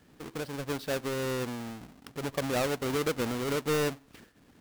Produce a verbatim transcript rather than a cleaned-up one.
que la sensación sea que, que hemos cambiado algo, pero yo creo que no, yo creo que